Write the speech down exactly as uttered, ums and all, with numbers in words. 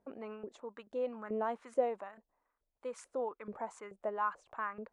something which will begin when life is over. This thought impresses the last pang.